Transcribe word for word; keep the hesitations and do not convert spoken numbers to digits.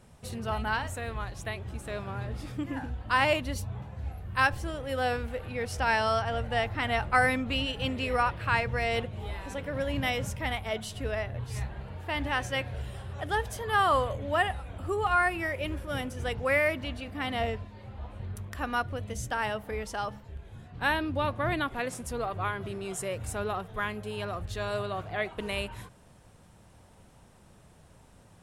On that. Thank you so much. Thank you so much. Yeah. I just absolutely love your style. I love the kind of R and B indie rock hybrid. Yeah. There's like a really nice kind of edge to it, which is yeah. fantastic. I'd love to know what who are your influences? Like, where did you kind of come up with this style for yourself? Um, well, growing up, I listened to a lot of R and B music, so a lot of Brandy, a lot of Joe, a lot of Eric Benet.